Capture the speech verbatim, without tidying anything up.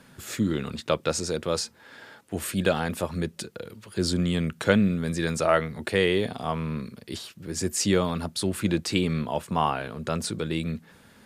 fühlen. Und ich glaube, das ist etwas, wo viele einfach mit resonieren können, wenn sie dann sagen, okay, ähm, ich sitze hier und habe so viele Themen auf Mal und dann zu überlegen,